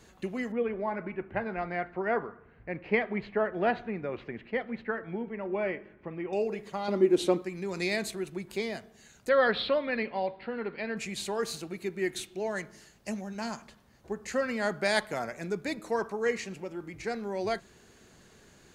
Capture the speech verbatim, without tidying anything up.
Do we really want to be dependent on that forever? And can't we start lessening those things? Can't we start moving away from the old economy to something new? And the answer is we can. There are so many alternative energy sources that we could be exploring, and we're not. We're turning our back on it. And the big corporations, whether it be General Electric,